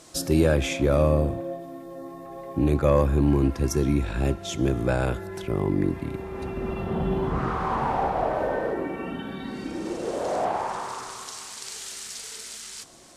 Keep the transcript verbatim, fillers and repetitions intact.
هسته اشیا نگاه منتظری حجم وقت را می‌دید.